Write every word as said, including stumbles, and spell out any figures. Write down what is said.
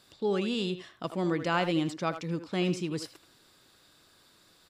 employee, a former diving instructor who claims he was